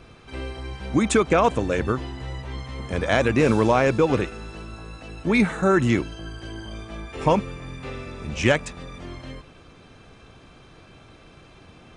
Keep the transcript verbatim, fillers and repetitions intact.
We took out the labor and added in reliability. We heard you. Pump, inject,